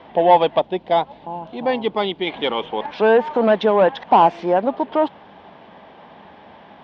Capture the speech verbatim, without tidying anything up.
połowę patyka i Aha. będzie pani pięknie rosło. Wszystko na działeczkę. Pasja, no po prostu.